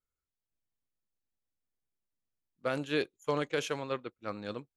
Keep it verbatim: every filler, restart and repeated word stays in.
Bence sonraki aşamaları da planlayalım.